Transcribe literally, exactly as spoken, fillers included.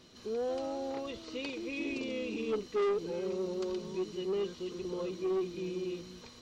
Усі гілки бізнесуть моєї,